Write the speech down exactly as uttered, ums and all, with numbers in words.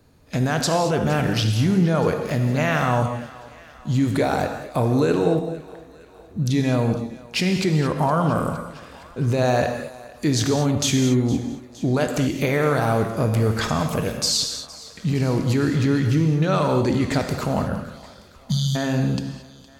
And that's all that matters. You know it. And now you've got a little, you know, chink in your armor that is going to let the air out of your confidence. You know, you're, you're, you know that you cut the corner. And